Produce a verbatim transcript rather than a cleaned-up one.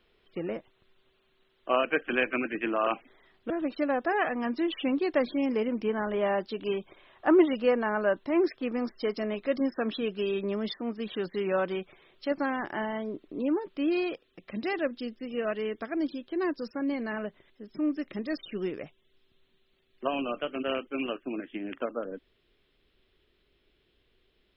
是嘞。哦，这是嘞，怎么这些了？那这些了，他俺这选举的些来点地方了呀，这个阿美这个那了 Thanksgiving 节前呢，各地上些个你们兄弟兄弟要的，加上呃你们的看着这这这个要的，大概那些今年做三年那了，兄弟看着学会呗。然后呢，他等到等了什么的些，找到了。